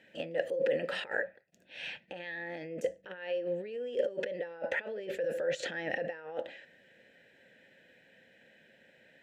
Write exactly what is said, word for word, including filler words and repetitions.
and open cart. And I really opened up probably for the first time about